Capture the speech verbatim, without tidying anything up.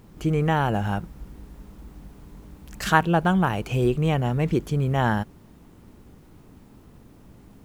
ที่นิน่าเหรอครับคัดเราตั้งหลายเทคเนี่ยนะไม่ผิดที่นิน่า